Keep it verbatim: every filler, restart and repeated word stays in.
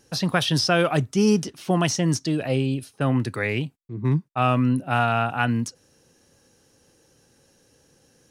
Interesting question. So I did, for my sins, do a film degree. Mm-hmm. Um, uh, and